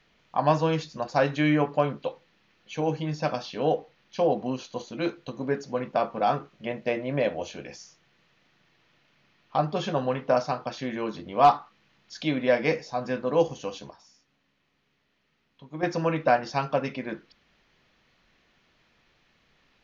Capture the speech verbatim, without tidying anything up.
Amazon 輸出の最重要ポイント、商品探しを超ブーストする特別モニタープラン限定にめい募集です。半年のモニター参加終了時には月売上さんぜんドルを保証します。特別モニターに参加できる